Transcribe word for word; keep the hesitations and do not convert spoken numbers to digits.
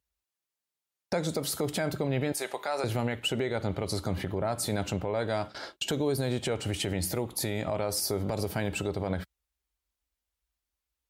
Także to wszystko chciałem tylko mniej więcej pokazać Wam, jak przebiega ten proces konfiguracji, na czym polega. Szczegóły znajdziecie oczywiście w instrukcji oraz w bardzo fajnie przygotowanych